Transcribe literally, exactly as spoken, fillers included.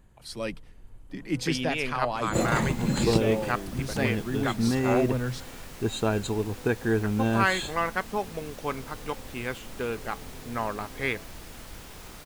It's like, dude, it's just that's how I so, say it really made. Winners. This side's a little thicker than this.